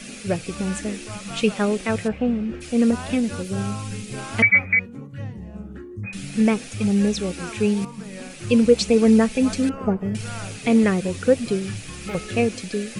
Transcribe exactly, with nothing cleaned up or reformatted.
Recognize her. She held out her hand in a mechanical way. And met in a miserable dream, in which they were nothing to each other, and neither could do or cared to do.